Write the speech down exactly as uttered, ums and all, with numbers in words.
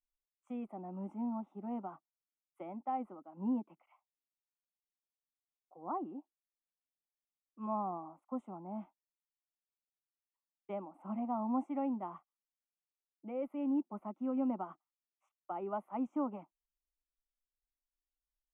小さな矛盾を拾えば全体像が見えてくる。怖い？まあ少しはね。でもそれが面白いんだ。冷静に一歩先を読めば失敗は最小限。